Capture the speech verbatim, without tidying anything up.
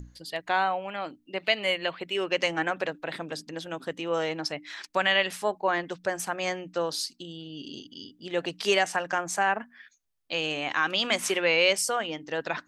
O sea, cada uno, depende del objetivo que tenga, ¿no? Pero, por ejemplo, si tienes un objetivo de, no sé, poner el foco en tus pensamientos y, y, y lo que quieras alcanzar, eh, a mí me sirve eso y entre otras